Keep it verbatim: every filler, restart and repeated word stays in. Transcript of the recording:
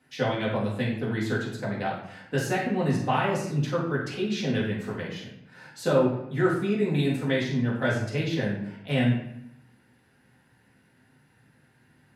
showing up on the thing, the research that's coming up. The second one is biased interpretation of information. So you're feeding me information in your presentation, and